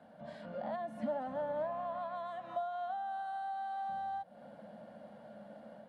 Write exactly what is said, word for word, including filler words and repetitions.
last time.